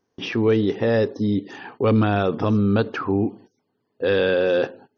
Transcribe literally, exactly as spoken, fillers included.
شويهات وما ضمته